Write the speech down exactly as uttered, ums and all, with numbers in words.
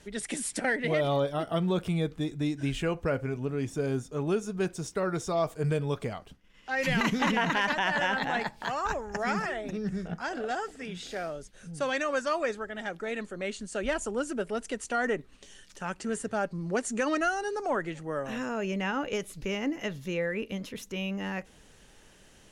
We just get started. Well, I, I'm looking at the, the, the show prep, and it literally says, Elizabeth to start us off, and then look out. I know. I got that, and I'm like, all right. I love these shows. So I know, as always, we're going to have great information. So, yes, Elizabeth, let's get started. Talk to us about what's going on in the mortgage world. Oh, you know, it's been a very interesting uh